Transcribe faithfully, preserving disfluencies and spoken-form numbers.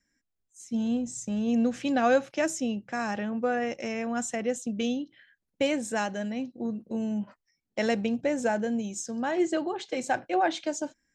Sim, sim. No final eu fiquei assim, caramba, é é uma série assim bem pesada, né? O, um, ela é bem pesada nisso, mas eu gostei, sabe? Eu acho que essa